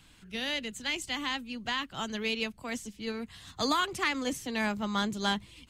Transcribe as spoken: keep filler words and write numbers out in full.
Good. It's nice to have you back on the radio. Of course, if you're a long-time listener of Amandla,